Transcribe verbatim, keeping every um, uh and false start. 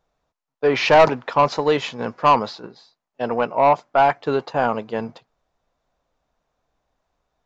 They shouted consolation and promises, and went off back to the town again.